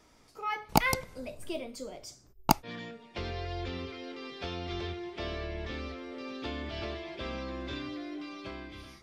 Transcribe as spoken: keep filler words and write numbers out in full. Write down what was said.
subscribe, and let's get into it.